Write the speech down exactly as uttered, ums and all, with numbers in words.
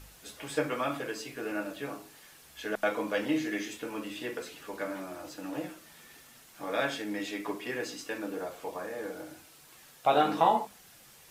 tout simplement fait le cycle de la nature. Je l'ai accompagné, je l'ai juste modifié parce qu'il faut quand même se nourrir. Voilà, mais j'ai copié le système de la forêt. Euh, Pas d'intrants ?